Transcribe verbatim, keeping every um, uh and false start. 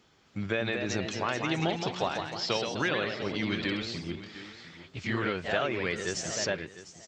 then it is implied that you multiply. So really, what you would do is you would, if you were to evaluate this and set it